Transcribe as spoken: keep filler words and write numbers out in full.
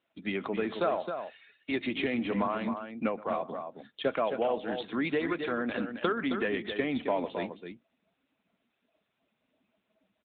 vehicle they sell. If you change your mind, no problem. Check out Walzer's three-day return and thirty-day exchange policy.